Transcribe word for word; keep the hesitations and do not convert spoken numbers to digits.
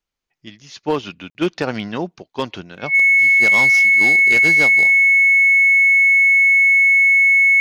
Il dispose de deux terminaux pour conteneurs, différents silos et réservoirs.